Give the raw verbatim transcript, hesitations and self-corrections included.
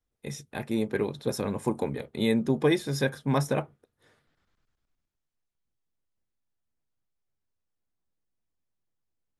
Es, aquí en Perú estás hablando full cumbia. ¿Y en tu país es más trap?